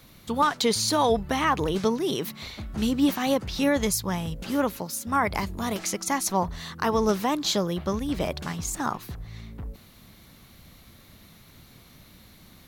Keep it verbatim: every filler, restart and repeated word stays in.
want to so badly believe. Maybe if I appear this way, beautiful, smart, athletic, successful, I will eventually believe it myself.